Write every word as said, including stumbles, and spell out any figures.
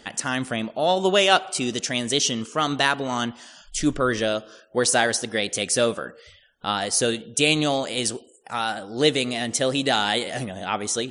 that time frame all the way up to the transition from Babylon to Persia, where Cyrus the Great takes over. Uh, so Daniel is uh, living until he died, obviously,